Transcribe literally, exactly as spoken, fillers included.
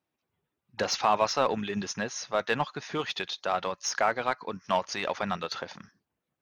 Das Fahrwasser um Lindesnes war dennoch gefürchtet, da dort Skagerrak und Nordsee aufeinandertreffen.